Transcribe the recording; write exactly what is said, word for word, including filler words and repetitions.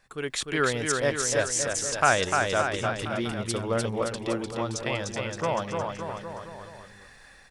could experience excess satiety without the inconvenience of learning what to do with one's hands and drawing.